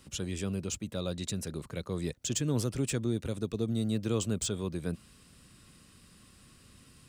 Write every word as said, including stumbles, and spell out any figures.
przewieziony do szpitala dziecięcego w Krakowie. Przyczyną zatrucia były prawdopodobnie niedrożne przewody wędrówki.